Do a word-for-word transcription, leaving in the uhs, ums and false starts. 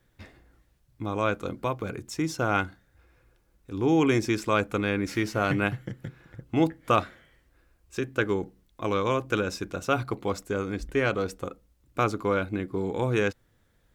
Mä laitoin paperit sisään ja luulin siis laittaneeni sisään ne, mutta sitten kun aloin odottelemaan sitä sähköpostia niistä tiedoista pääsykoe niin ohjeista,